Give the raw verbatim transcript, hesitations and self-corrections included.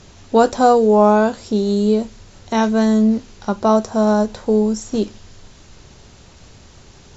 What were he even about to say?